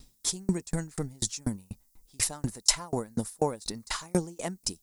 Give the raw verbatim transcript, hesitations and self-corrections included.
King returned from his journey, he found the tower in the forest entirely empty.